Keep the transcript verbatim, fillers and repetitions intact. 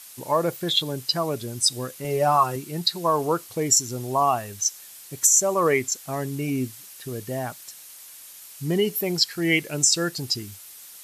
artificial intelligence, or A I, into our workplaces and lives accelerates our need to adapt. Many things create uncertainty.